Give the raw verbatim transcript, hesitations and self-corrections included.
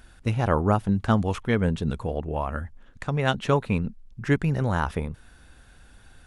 They had a rough and tumble scrimmage in the cold water, coming out choking, dripping and laughing.